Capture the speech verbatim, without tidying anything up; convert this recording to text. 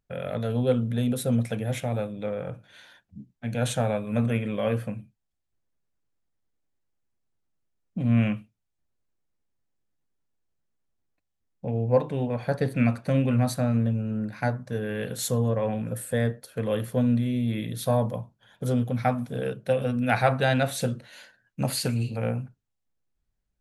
على جوجل بلاي مثلا ما تلاقيهاش على ال ما تلاقيهاش على المدرج الايفون. امم وبرضه حتة إنك تنقل مثلا من حد صور أو ملفات في الأيفون دي صعبة. لازم يكون حد حد يعني نفس ال... نفس ال...